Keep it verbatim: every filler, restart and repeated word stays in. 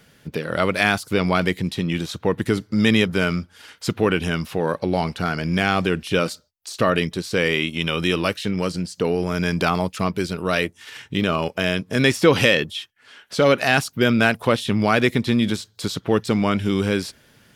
there. I would ask them why they continue to support, because many of them supported him for a long time. And now they're just starting to say, you know, the election wasn't stolen and Donald Trump isn't right, you know, and, and they still hedge. So I would ask them that question, why they continue to, to support someone who has